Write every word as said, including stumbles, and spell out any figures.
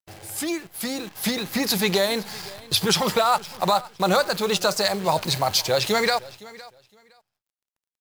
Viel, viel, viel, viel zu viel Gain. Ist mir schon klar. Aber man hört natürlich, dass der Amp überhaupt nicht matscht. Ja, ich gehe mal wieder.